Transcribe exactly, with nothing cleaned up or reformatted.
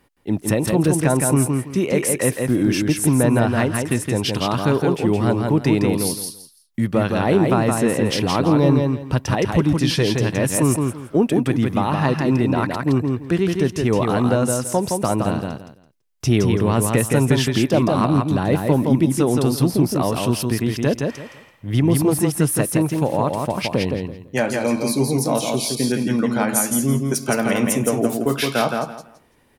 Im Zentrum des Ganzen die Ex-FPÖ-Spitzenmänner Heinz-Christian Strache und Johann Gudenus. Über reihenweise Entschlagungen, parteipolitische Interessen und über die Wahrheit in den Akten berichtet Theo Anders vom Standard. Theo, du hast gestern bis spät am Abend live vom Ibiza-Untersuchungsausschuss berichtet. Wie muss man sich das Setting vor Ort vorstellen? Ja, also der Untersuchungsausschuss findet im Lokal sieben des Parlaments in der Hofburg statt.